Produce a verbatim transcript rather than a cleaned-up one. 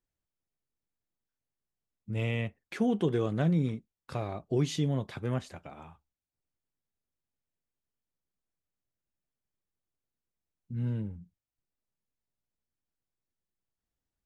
ねえ、京都では何か美味しいもの食べましたか？うん。